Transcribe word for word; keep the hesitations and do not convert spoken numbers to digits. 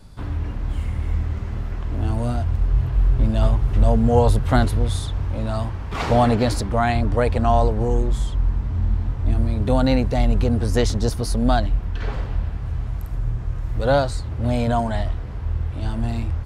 You know what? You know, no morals or principles, you know, going against the grain, breaking all the rules. You know what I mean? Doing anything to get in position just for some money. But us, we ain't on that. You know what I mean?